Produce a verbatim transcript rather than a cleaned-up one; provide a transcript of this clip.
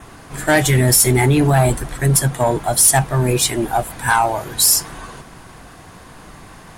prejudice in any way the principle of separation of powers.